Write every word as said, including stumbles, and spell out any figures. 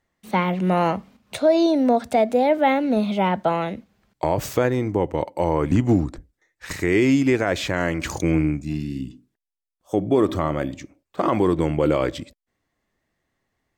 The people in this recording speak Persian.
فرما. تویی مقتدر و مهربان. آفرین بابا، عالی بود. خیلی قشنگ خوندی. خب برو تو عملی جون، تو هم برو دنبال آجیت.